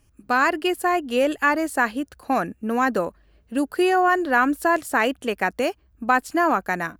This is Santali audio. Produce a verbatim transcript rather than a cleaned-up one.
ᱵᱟᱨ ᱜᱮᱥᱟᱭ ᱜᱮᱞ ᱟᱨᱮ ᱥᱟᱹᱦᱤᱛ ᱠᱷᱚᱱ ᱱᱚᱣᱟ ᱫᱚ ᱨᱩᱠᱷᱤᱭᱟᱹᱣᱟᱱ ᱨᱟᱢᱥᱟᱨ ᱥᱟᱭᱤᱴ ᱞᱮᱠᱟᱛᱮ ᱵᱟᱪᱷᱱᱟᱣ ᱟᱠᱟᱱᱟ ᱾